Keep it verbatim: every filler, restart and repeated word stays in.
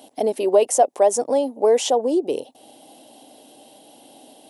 And if he wakes up presently, where shall we be?